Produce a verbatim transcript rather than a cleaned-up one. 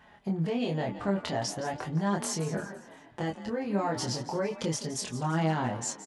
In vain I protest that I could not see her. That three yards is a great distance to my eyes.